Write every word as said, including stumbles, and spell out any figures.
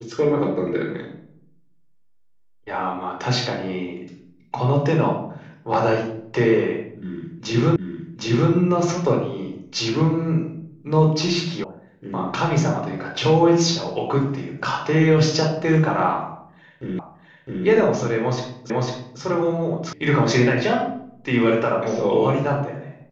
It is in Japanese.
見つからなかったんだよね。いやー、まあ確かに、この手の話題って、うん。自分、うん。自分の外に自分の知識を、まあうん。神様というか超越者を置くっていう過程をしちゃってるから、うん。うん。いやでもそれもし、もし、それももういるかもしれないじゃんって言われたらもう終わりそなんだよね。